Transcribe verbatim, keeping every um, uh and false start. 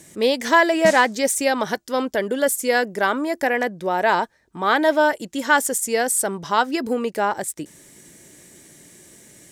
मेघालय राज्यस्य महत्त्वं तण्डुलस्य ग्राम्यकरणद्वारा मानव इतिहासस्य सम्भाव्यभूमिका अस्ति।